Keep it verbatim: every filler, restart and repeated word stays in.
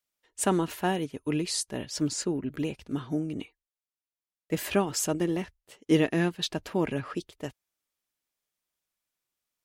samma färg och lyster som solblekt mahogny. Det frasade lätt i det översta torra skiktet.